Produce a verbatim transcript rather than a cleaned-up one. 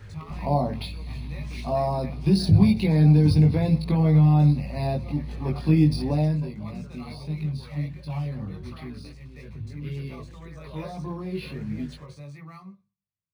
art. Uh, this weekend there's an event going on at Laclede's Landing at the Second Street Diner, which is a collaboration between